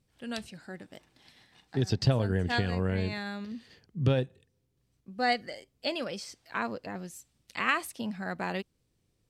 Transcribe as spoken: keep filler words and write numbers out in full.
Don't know if you heard of it. It's uh, a Telegram, it's Telegram channel, right? But, but anyways, I, w- I was asking her about it.